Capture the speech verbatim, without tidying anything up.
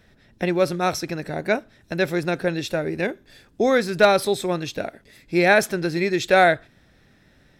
and he wasn't machzik in the karka, and therefore he's not going to the shtar either. Or is his das also on the shtar? He asked him, does he need the shtar